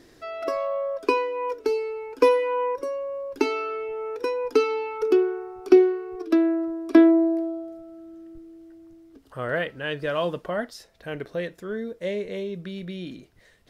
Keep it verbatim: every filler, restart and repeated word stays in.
Alright, now you've got all the parts. Time to play it through A A B B.